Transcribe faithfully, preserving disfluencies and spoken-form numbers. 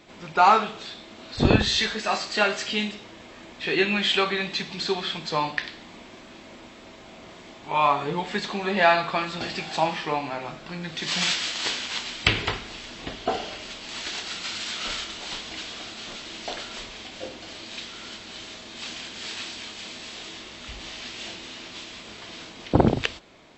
Der David, so ein schickes, asoziales Kind. Ich werde irgendwann schlage ich den Typen sowas von zusammen. Boah, ich hoffe, jetzt kommt er her und kann ihn so richtig zusammenschlagen, Alter. Bring den Typen.